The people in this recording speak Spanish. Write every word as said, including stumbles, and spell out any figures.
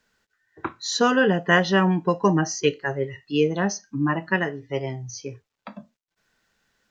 Solo la talla un poco más seca de las piedras marca la diferencia.